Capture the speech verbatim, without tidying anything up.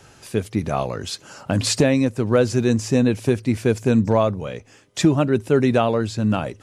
fifty dollars. I'm staying at the Residence Inn at fifty-fifth and Broadway, two hundred thirty dollars a night.